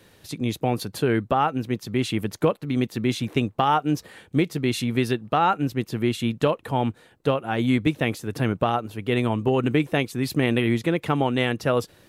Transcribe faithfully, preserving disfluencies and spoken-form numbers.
New sponsor too, Barton's Mitsubishi. If it's got to be Mitsubishi, think Barton's Mitsubishi. Visit bartons mitsubishi dot com dot a u. Big thanks to the team at Barton's for getting on board, and a big thanks to this man who's going to come on now and tell us